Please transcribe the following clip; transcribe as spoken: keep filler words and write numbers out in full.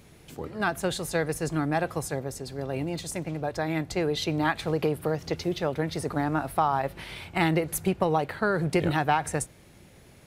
for them. Not social services nor medical services, really. And the interesting thing about Diane, too, is she naturally gave birth to two children. She's a grandma of five. And it's people like her who didn't yeah. have access